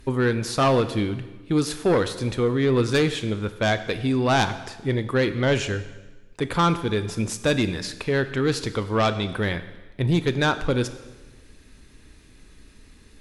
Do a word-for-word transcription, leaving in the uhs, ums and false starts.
Over in solitude, he was forced into a realization of the fact that he lacked, in a great measure, the confidence and steadiness characteristic of Rodney Grant, and he could not put his